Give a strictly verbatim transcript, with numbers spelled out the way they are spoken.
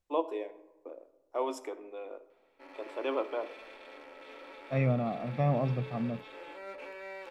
اخلاقي يعني. هاوس كان كان خاربها فعلا. ايوه، انا انا فاهم قصدك عامة.